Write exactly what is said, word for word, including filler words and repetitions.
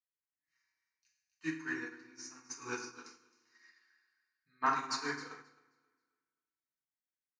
Dupree lived in Saint Elizabeth, Manitoba.